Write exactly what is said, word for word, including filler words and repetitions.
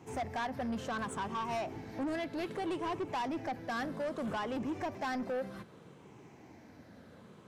सरकार पर निशाना साधा है। उन्होंने ट्वीट कर लिखा कि ताली कप्तान को तो गाली भी कप्तान को।